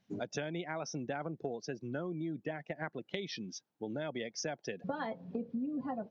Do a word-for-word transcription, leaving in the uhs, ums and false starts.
Attorney Alison Davenport says no new DACA applications will now be accepted. But if you had a